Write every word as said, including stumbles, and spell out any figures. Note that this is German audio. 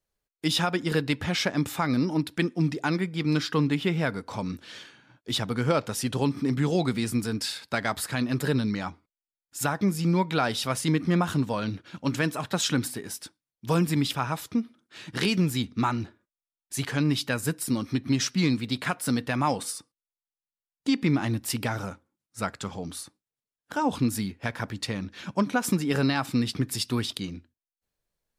Ich habe Ihre Depesche empfangen und bin um die angegebene Stunde hierher gekommen. Ich habe gehört, dass Sie drunten im Büro gewesen sind. Da gab's kein Entrinnen mehr. Sagen Sie nur gleich, was Sie mit mir machen wollen. Und wenn's auch das Schlimmste ist. Wollen Sie mich verhaften? Reden Sie, Mann! Sie können nicht da sitzen und mit mir spielen wie die Katze mit der Maus. Gib ihm eine Zigarre, sagte Holmes. Rauchen Sie, Herr Kapitän, und lassen Sie Ihre Nerven nicht mit sich durchgehen.